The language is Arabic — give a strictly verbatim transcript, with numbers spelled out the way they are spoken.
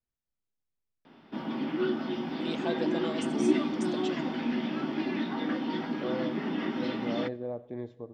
في حاجة تانية عايز تس- تستكشفها؟ اه، يعني عايز العب تنس برضه.